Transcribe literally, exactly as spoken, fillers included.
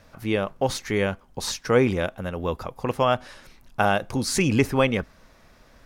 via Austria, Australia, and then a World Cup qualifier. Uh, Pool C, Lithuania